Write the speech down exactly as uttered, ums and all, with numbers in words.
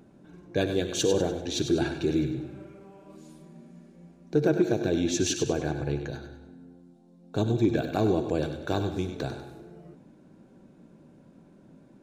dan yang seorang di sebelah kirimu. Tetapi kata Yesus kepada mereka, kamu tidak tahu apa yang kamu minta.